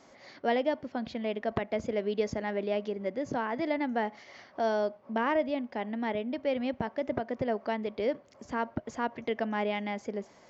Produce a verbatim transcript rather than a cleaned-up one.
வளைகாப்பு ஃபங்க்ஷனில் எடுக்கப்பட்ட சில வீடியோஸ் எல்லாம் வெளியாகி இருந்தது. ஸோ அதில் நம்ம பாரதி அண்ட் கண்ணம்மா ரெண்டு பேருமே பக்கத்து பக்கத்தில் உட்காந்துட்டு சாப் சாப்பிட்டுட்டு இருக்க மாதிரியான சில